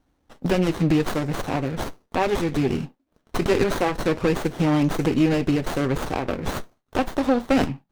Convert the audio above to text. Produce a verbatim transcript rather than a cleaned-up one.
then you can be of service to others. That is your duty, to get yourself to a place of healing so that you may be of service to others. That's the whole thing.